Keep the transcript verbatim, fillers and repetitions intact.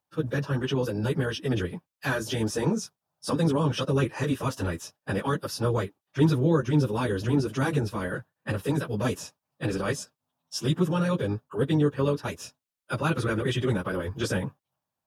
Hood bedtime rituals and nightmarish imagery. As James sings, something's wrong, shut the light, heavy thoughts tonight, and the art of Snow White. Dreams of war, dreams of liars, dreams of dragon's fire, and of things that will bite. And his advice? Sleep with one eye open, gripping your pillow tight. A platypus would have no issue doing that, by the way, just saying.